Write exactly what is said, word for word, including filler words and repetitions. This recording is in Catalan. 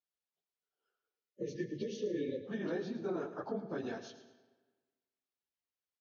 Els diputats tenien el privilegi d'anar acompanyats